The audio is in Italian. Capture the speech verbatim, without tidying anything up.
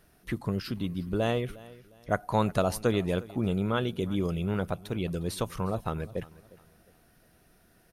più conosciuti di Blair, racconta la storia di alcuni animali che vivono in una fattoria dove soffrono la fame per